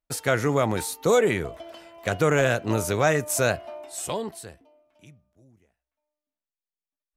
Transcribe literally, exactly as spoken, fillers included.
Скажу вам историю, которая называется «Солнце».